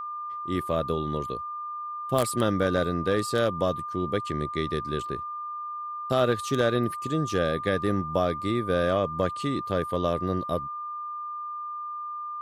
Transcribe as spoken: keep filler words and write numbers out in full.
ifadə olunurdu. Fars mənbələrində isə Badkubə kimi qeyd edilirdi. Tarixçilərin fikrincə, qədim Baqi və ya Baki tayfalarının ad